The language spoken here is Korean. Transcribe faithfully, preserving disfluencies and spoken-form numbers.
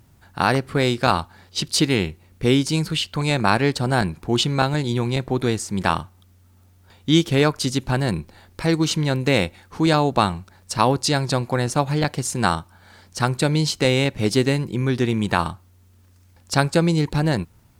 알에프에이가 십칠일 베이징 소식통의 말을 전한 보신망을 인용해 보도했습니다. 이 개혁 지지파는 팔, 구십 년대 후야오방, 자오찌양 정권에서 활약했으나 장쩌민 시대에 배제된 인물들입니다. 장쩌민 일파는